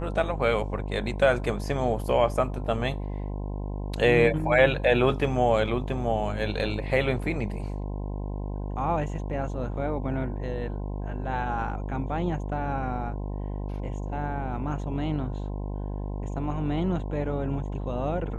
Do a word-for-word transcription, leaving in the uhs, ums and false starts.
Disfrutar los juegos, porque ahorita el que sí me gustó bastante también eh, fue el, el último, el último, el, el Halo Infinity. Oh, ese es pedazo de juego. Bueno, el- el- la campaña está, está más o menos, está más o menos, pero el multijugador